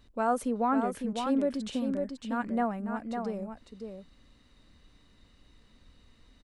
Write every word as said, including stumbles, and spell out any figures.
Whiles he wandered Whiles he from, chamber, from to chamber, chamber to chamber, not knowing, not what, knowing to what to do.